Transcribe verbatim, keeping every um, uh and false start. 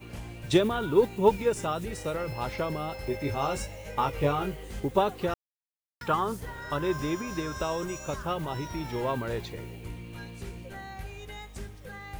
જેમાં લોકભોગ્ય સાદી સરળ ભાષામાં ઇતિહાસ, આખ્યાન, ઉપાખ્યાન, દૃષ્ટાંત અને દેવી દેવતાઓની કથા માહિતી જોવા મળે છે.